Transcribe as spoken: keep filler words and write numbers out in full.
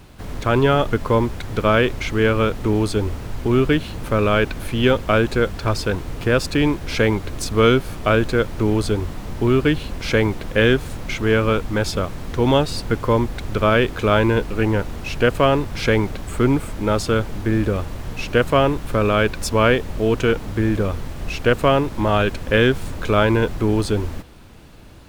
Tanja bekommt drei schwere Dosen. Ulrich verleiht vier alte Tassen. Kerstin schenkt zwölf alte Dosen. Ulrich schenkt elf schwere Messer. Thomas bekommt drei kleine Ringe. Stefan schenkt fünf nasse Bilder. Stefan verleiht zwei rote Bilder. Stefan malt elf kleine Dosen.